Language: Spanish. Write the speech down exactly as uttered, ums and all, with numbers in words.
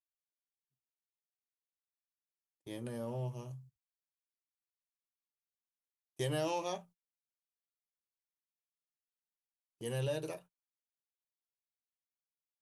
Tiene hoja. Tiene hoja. Tiene letra.